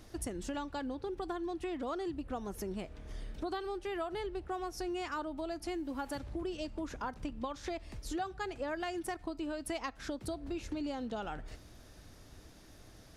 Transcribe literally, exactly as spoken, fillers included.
শ্রীলঙ্কার নতুন প্রধানমন্ত্রী রনিল বিক্রমসিংহে। প্রধানমন্ত্রী রনিল বিক্রমসিংহে আরও বলেছেন, দু হাজার কুড়ি একুশ আর্থিক বর্ষে শ্রীলঙ্কান এয়ারলাইন্সের ক্ষতি হয়েছে একশো চব্বিশ মিলিয়ন ডলার।